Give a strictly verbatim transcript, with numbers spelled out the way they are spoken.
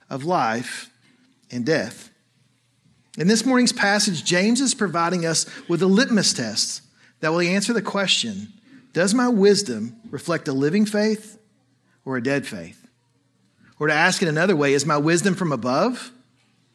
of life and death. In this morning's passage, James is providing us with a litmus test that will answer the question, does my wisdom reflect a living faith or a dead faith? Or to ask it another way, is my wisdom from above